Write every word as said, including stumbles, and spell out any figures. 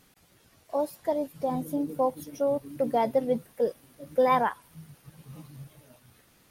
Oscar is dancing foxtrot together with Clara.